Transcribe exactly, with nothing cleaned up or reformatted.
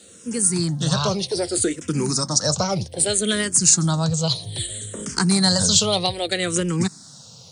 gesehen. Ich habe doch nicht gesagt, dass du, ich habe nur gesagt, aus erster Hand. Das hast du in der letzten Stunde aber gesagt. Ach nee, in der letzten Stunde waren wir noch gar nicht auf Sendung, ne?